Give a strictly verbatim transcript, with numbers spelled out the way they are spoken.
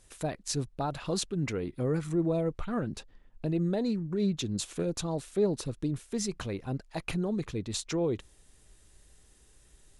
effects of bad husbandry are everywhere apparent, and in many regions fertile fields have been physically and economically destroyed.